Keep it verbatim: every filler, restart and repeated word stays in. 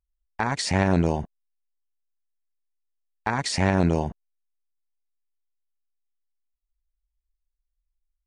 axe handle, axe handle.